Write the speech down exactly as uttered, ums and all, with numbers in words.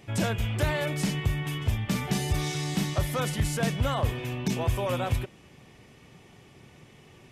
to dance. At first you said no. Well, I thought I'd have to go.